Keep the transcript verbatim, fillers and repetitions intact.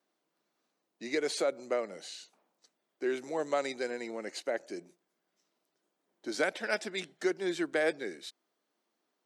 You get a sudden bonus. There's more money than anyone expected. Does that turn out to be good news or bad news?